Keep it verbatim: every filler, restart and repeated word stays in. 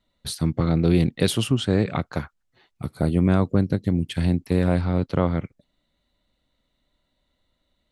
están pagando bien. Eso sucede acá. Acá yo me he dado cuenta que mucha gente ha dejado de trabajar.